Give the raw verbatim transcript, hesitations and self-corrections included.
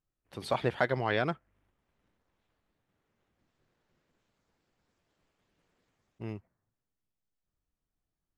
تنصحني في حاجة معينة؟ مم.